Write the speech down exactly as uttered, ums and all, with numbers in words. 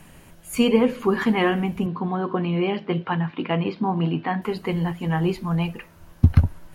Shearer fue generalmente incómodo con ideas del panafricanismo o militantes del nacionalismo negro.